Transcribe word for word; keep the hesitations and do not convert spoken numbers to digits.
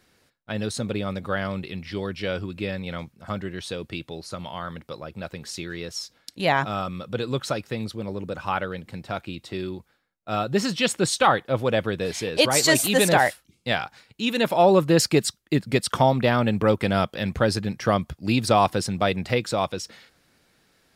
I know somebody on the ground in Georgia who, again, you know, a hundred or so people, some armed, but like nothing serious. Yeah. Um, but it looks like things went a little bit hotter in Kentucky too. Uh, this is just the start of whatever this is, it's right? It's just like, even the start. If, yeah. Even if all of this gets it gets calmed down and broken up and President Trump leaves office and Biden takes office,